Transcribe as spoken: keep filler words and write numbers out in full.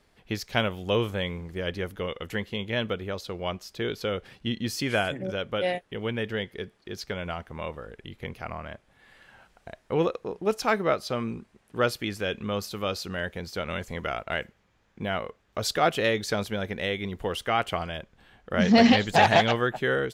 he's kind of loathing the idea of go of drinking again, but he also wants to. So you, you see that, that, but yeah. you know, when they drink, it, it's going to knock them over. You can count on it. Well, let's talk about some recipes that most of us Americans don't know anything about. All right. Now, a Scotch egg sounds to me like an egg and you pour Scotch on it, right? Like maybe it's a hangover cure.